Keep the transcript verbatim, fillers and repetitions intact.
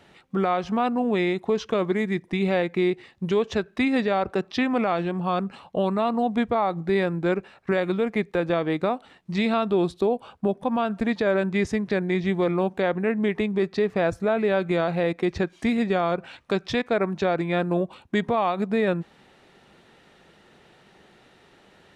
ਮੁਲਾਜ਼ਮਾਂ ਨੂੰ ਇਹ ਖੁਸ਼ਖਬਰੀ ਦਿੱਤੀ ਹੈ ਕਿ ਜੋ ਛੱਤੀ ਹਜ਼ਾਰ ਕੱਚੇ ਮੁਲਾਜ਼ਮ ਹਨ ਉਹਨਾਂ ਨੂੰ ਵਿਭਾਗ ਦੇ ਅੰਦਰ ਰੈਗੂਲਰ ਕੀਤਾ ਜਾਵੇਗਾ। ਜੀ ਹਾਂ ਦੋਸਤੋ, ਮੁੱਖ ਮੰਤਰੀ ਚਰਨਜੀਤ ਸਿੰਘ ਚੰਨੀ ਜੀ ਵੱਲੋਂ ਕੈਬਨਿਟ ਮੀਟਿੰਗ ਵਿੱਚ ਇਹ ਫੈਸਲਾ ਲਿਆ ਗਿਆ ਹੈ ਕਿ ਛੱਤੀ ਹਜ਼ਾਰ ਕੱਚੇ ਕਰਮਚਾਰੀਆਂ ਨੂੰ ਵਿਭਾਗ ਦੇ ਅੰਦਰ